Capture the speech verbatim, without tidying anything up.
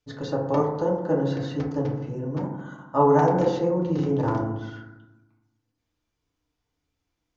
Els que s'aporten que necessiten firma hauran de ser originals.